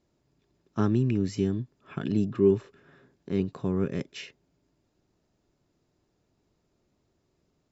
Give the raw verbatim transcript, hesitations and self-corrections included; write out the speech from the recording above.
Army Museum Hartley Grove and Coral Edge